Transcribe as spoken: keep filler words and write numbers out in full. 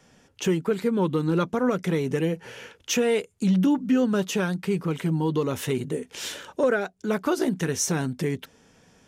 Cioè, in qualche modo, nella parola credere c'è il dubbio, ma c'è anche in qualche modo la fede. Ora, la cosa interessante